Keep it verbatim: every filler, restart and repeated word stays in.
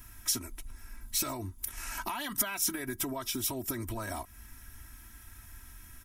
accident. So I am fascinated to watch this whole thing play out.